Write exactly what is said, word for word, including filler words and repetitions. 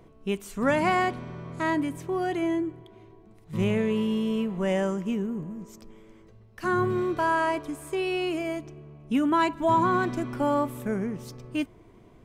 It's red and it's wooden, very well used. Come by to see it, you might want to call first. It